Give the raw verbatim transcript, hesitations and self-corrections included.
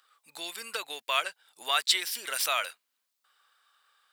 Govind Gopal वाचेसी Rasal.